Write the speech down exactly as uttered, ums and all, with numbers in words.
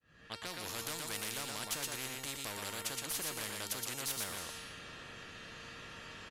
आता वहदम vanilla matcha green tea पावडराच्या दुसऱ्या ब्रँडाचो जिनस मेळ्ळो.